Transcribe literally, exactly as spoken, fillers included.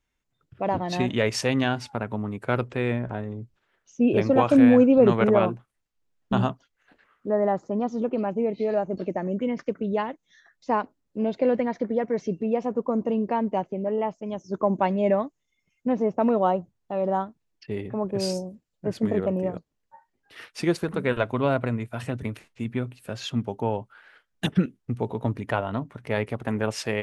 para Sí, ganar. y hay señas para comunicarte, hay Sí, eso lo hace muy lenguaje no divertido. verbal. Mm. Ajá. Lo de las señas es lo que más divertido lo hace, porque también tienes que pillar, o sea, no es que lo tengas que pillar, pero si pillas a tu contrincante haciéndole las señas a su compañero, no sé, está muy guay, la verdad. Sí, Como que es, es es muy entretenido. divertido. Sí que es cierto que la curva de aprendizaje al principio quizás es un poco, un poco complicada, ¿no? Porque hay que aprenderse